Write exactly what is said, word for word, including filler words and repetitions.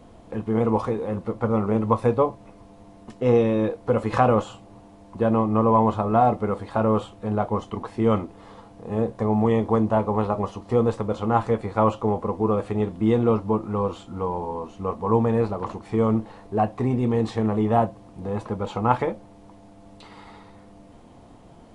el primer boceto, el, perdón, el primer boceto. Eh, pero fijaros, ya no, no lo vamos a hablar, pero fijaros en la construcción. Eh, tengo muy en cuenta cómo es la construcción de este personaje. Fijaos cómo procuro definir bien los, los, los, los volúmenes, la construcción, la tridimensionalidad de este personaje.